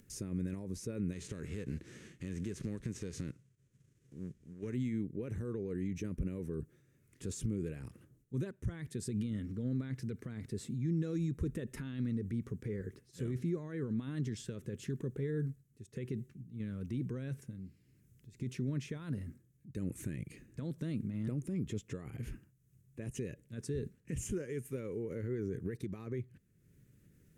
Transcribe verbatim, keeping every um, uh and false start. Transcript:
some, and then all of a sudden they start hitting, and it gets more consistent. What are you? What hurdle are you jumping over to smooth it out? Well, that practice, again, going back to the practice, you know you put that time in to be prepared. So yeah. if you already remind yourself that you're prepared, just take it, you know, a deep breath and just get your one shot in. Don't think. Don't think, man. Don't think. Just drive. That's it. That's it. It's the. It's the. Who is it? Ricky Bobby.